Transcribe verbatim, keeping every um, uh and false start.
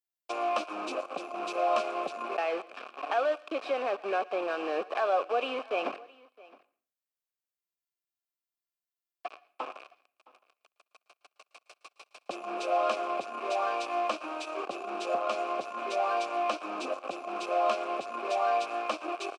Guys, Ella's Kitchen has nothing on this. Ella, what do you think? What do you think?